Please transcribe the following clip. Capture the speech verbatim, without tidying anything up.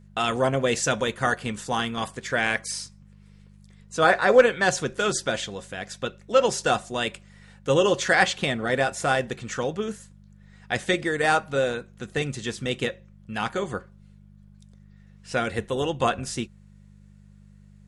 A runaway subway car came flying off the tracks. So I, I wouldn't mess with those special effects, but little stuff like the little trash can right outside the control booth, I figured out the, the thing to just make it knock over. So I would hit the little button, see